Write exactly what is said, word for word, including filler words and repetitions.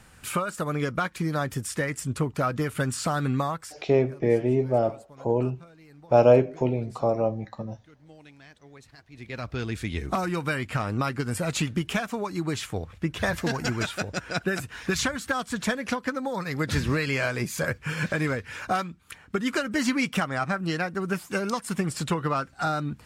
First, I want to go back to the United States and talk to our dear friend Simon Marks. که بری و پول برای پول این کار را میکنه. Happy to get up early for you. Oh, you're very kind. My goodness. Actually, be careful what you wish for. Be careful what you wish for. There's, the show starts at ten o'clock in the morning, which is really early. So, anyway. Um, but you've got a busy week coming up, haven't you? Now, there's, there are lots of things to talk about. Um,